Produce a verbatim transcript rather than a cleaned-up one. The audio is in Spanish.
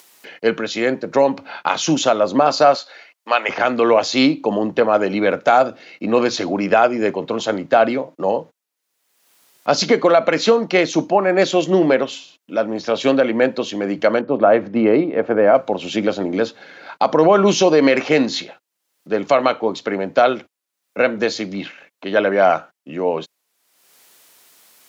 El presidente Trump asusa a las masas, manejándolo así como un tema de libertad y no de seguridad y de control sanitario, ¿no? Así que con la presión que suponen esos números, la Administración de Alimentos y Medicamentos, la F D A, F D A por sus siglas en inglés, aprobó el uso de emergencia del fármaco experimental Remdesivir, que ya le había yo